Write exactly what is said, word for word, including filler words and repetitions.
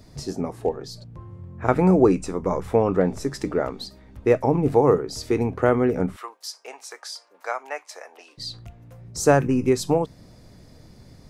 This is not forest. Having a weight of about four hundred sixty grams, they are omnivorous, feeding primarily on fruits, insects, gum, nectar, and leaves. Sadly, their small